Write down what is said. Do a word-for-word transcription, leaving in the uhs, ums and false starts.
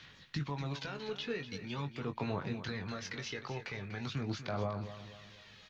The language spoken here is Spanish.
Tipo, me gustaban mucho de niño, pero como entre más crecía, como que menos me gustaba.